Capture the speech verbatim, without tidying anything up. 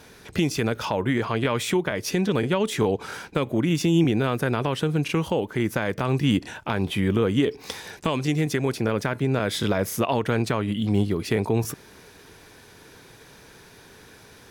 并且呢考虑哈要修改签证的要求，那鼓励新移民呢在拿到身份之后可以在当地安居乐业。那我们今天节目请到的嘉宾呢是来自澳专教育移民有限公司。